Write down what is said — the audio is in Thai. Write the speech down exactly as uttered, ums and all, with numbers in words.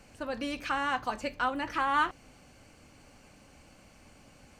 สวัสดีค่ะขอเช็คเอาท์นะคะ